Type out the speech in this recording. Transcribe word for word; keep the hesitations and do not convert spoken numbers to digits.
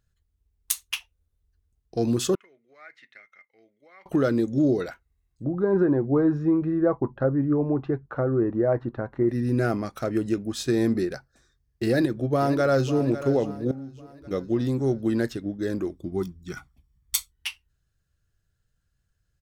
Omusota ogwa kitaka ogwakula ne guwola gugenze ne gwezingirira ku ttabi ly'omuti ekkalu erya kitaka eririna amakabyo gye gusembera era ne gubangalaza omutwe waggulu nga gulinga ogulina kye gugenda okubojja.